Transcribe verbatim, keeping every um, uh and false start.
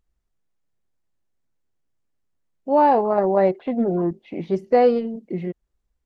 Ouais, ouais, ouais. Tu me, tu- j'essaye.